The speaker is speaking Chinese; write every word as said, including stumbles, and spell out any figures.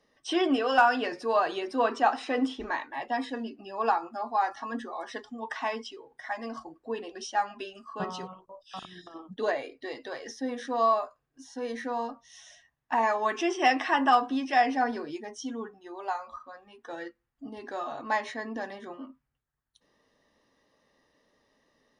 其实牛郎也做也做叫身体买卖，但是牛郎的话，他们主要是通过开酒，开那个很贵的一个香槟喝酒。嗯、对对对，所以说所以说，哎，我之前看到 B 站上有一个记录牛郎和那个那个卖身的那种